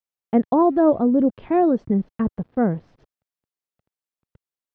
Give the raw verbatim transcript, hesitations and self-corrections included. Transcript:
and although a little carelessness at the first,